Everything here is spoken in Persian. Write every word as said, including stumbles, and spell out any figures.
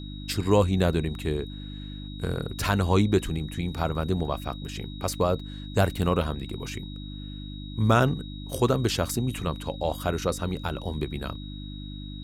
هیچ راهی نداریم که تنهایی بتونیم تو این پرونده موفق بشیم، پس باید در کنار هم دیگه باشیم. من خودم به شخصی میتونم تا آخرش از همین الان ببینم